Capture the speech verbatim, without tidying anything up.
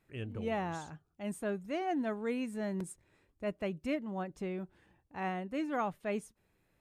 indoors. Yeah. And so then the reasons that they didn't want to, and these are all face